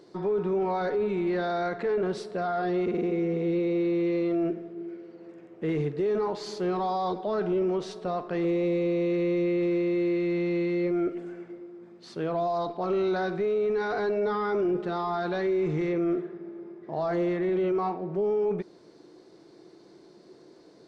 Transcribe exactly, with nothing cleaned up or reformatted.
نعبد وإياك نستعين اهدنا الصراط المستقيم صراط الذين أنعمت عليهم غير المغضوب